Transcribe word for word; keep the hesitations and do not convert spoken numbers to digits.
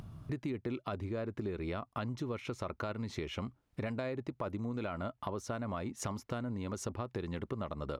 രണ്ടായിരത്തിയെട്ടിൽ അധികാരത്തിലേറിയ അഞ്ചു വർഷ സർക്കാരിന് ശേഷം രണ്ടായിരത്തി പതിമൂന്നിലാണ് അവസാനമായി സംസ്ഥാന നിയമസഭാ തെരഞ്ഞെടുപ്പ് നടന്നത്.